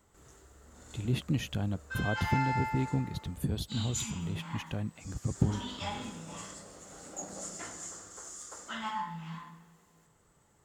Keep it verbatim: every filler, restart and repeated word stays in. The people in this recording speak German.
Die Liechtensteiner Pfadfinderbewegung ist dem Fürstenhaus von Liechtenstein eng verbunden.